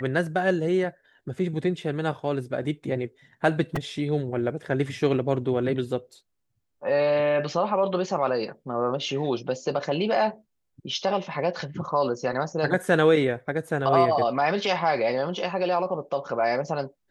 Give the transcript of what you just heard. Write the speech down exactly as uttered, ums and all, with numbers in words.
الناس بقى اللي هي مفيش بوتنشال منها خالص بقى دي بت- يعني هل بتمشيهم ولا بتخليه في الشغل برضو ولا ايه بالظبط؟ أه بصراحه برضه بيصعب عليا، ما بمشيهوش، بس بخليه بقى يشتغل في حاجات خفيفه خالص، يعني مثلا حاجات ثانويه حاجات ثانويه اه كده. ما يعملش اي حاجه، يعني ما يعملش اي حاجه ليها علاقه بالطبخ بقى، يعني مثلا